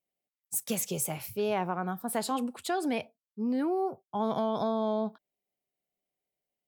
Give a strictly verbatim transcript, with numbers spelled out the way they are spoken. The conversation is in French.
qu'est-ce que ça fait avoir un enfant? Ça change beaucoup de choses, mais nous, on, on, on,